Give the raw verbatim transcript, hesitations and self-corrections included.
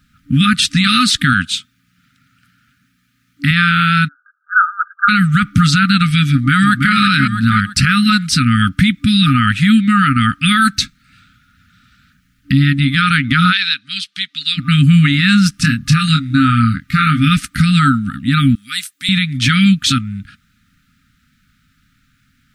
watched the Oscars. And kind of representative of America and our talents and our people and our humor and our art. And you got a guy that most people don't know who he is to telling uh, kind of off-color, you know, wife-beating jokes and